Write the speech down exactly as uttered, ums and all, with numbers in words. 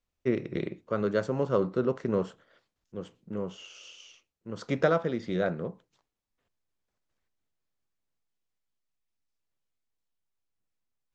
eh, cuando ya somos adultos es lo que nos, nos, nos, nos quita la felicidad, ¿no?